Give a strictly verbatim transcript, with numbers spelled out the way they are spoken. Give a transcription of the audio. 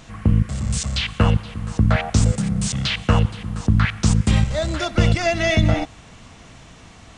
In the beginning